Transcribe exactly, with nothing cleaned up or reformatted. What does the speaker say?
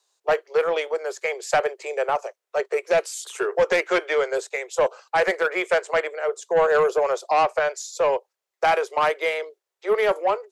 like literally win this game seventeen to nothing. Like they, that's true. What they could do in this game. So I think their defense might even outscore Arizona's offense. So that is my game. Do you only have one